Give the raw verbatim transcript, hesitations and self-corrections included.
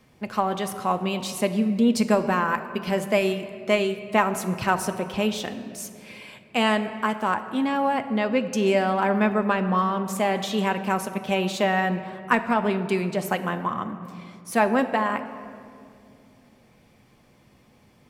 An ecologist called me and she said, you need to go back because they they found some calcifications. And I thought, you know what, no big deal. I remember my mom said she had a calcification. I probably am doing just like my mom. So I went back.